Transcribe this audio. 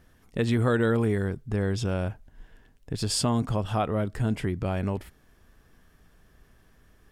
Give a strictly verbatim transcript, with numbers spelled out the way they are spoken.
As you heard earlier, there's a there's a song called Hot Rod Country by an old